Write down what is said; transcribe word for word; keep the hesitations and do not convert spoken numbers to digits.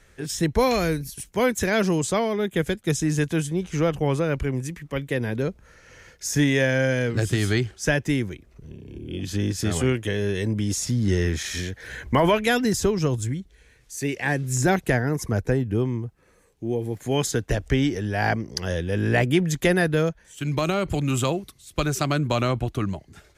c'est pas, c'est pas un tirage au sort là, qui a fait que c'est les États-Unis qui jouent à trois heures après-midi puis pas le Canada. C'est... Euh, la T V. C'est, c'est la T V. C'est, c'est ah sûr ouais. que N B C... Euh, je... Mais on va regarder ça aujourd'hui. C'est à dix heures quarante ce matin, Doom, où on va pouvoir se taper la, euh, la, la game du Canada. C'est une bonne heure pour nous autres. C'est pas nécessairement une bonne heure pour tout le monde.